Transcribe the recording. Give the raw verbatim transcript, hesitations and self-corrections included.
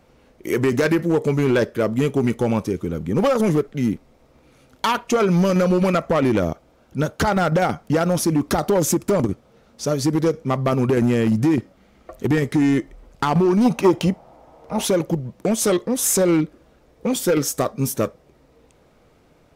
Et bien, regardez pour combien de likes, combien de commentaires que là. Nous passons, je vais te dire. Actuellement, dans le moment où on a parlé là, dans le Canada, il a annoncé le quatorze septembre. Ça, c'est peut-être ma bonne dernière idée. Eh bien, que Harmonic équipe, on seul coup, on seul, on seul, on seul stat, on stat.